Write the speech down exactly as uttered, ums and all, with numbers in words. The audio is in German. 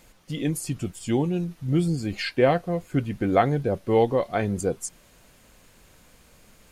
Die Institutionen müssen sich stärker für die Belange der Bürger einsetzen.